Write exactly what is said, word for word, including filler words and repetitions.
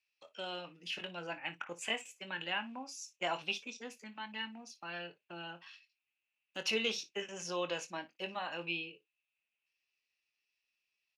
äh, ich würde mal sagen, ein Prozess, den man lernen muss, der auch wichtig ist, den man lernen muss, weil äh, natürlich ist es so, dass man immer irgendwie